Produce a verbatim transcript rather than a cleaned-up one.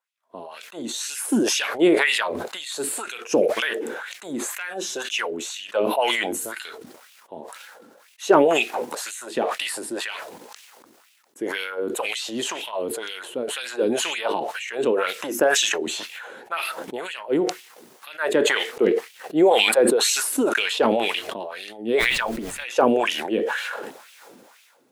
啊，第十四项，你也可以讲第十四个种类，第三十九席的奥运资格。哦，项目十四项，第十四项，这个总席数啊，这个算算是人数也好，选手人第三十九席。那你会想，哎呦，那家就对，因为我们在这十四个项目里啊，你也可以讲比赛项目里面。